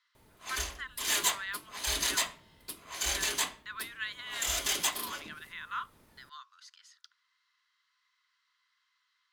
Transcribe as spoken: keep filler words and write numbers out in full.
Marcel var jag måste jag. Det var ju rejält utmaning av det hela. Det var buskis.